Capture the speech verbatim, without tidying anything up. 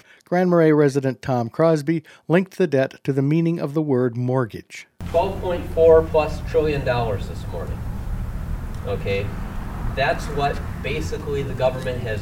Grand Marais resident Tom Crosby linked the debt to the meaning of the word mortgage. twelve point four plus trillion dollars this morning. Okay, that's what basically the government has